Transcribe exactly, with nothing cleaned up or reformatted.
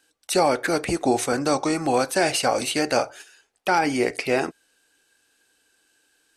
较这批古坟的规模再小一些的大野田